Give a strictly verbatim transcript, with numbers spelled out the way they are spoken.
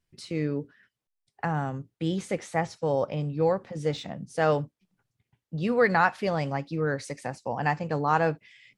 to um, be successful in your position. So you were not feeling like you were successful. And I think a lot of